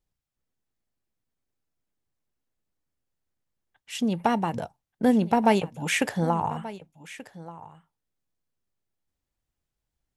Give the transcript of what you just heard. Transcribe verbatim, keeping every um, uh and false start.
是你爸爸的，那你爸爸也不是啃老啊。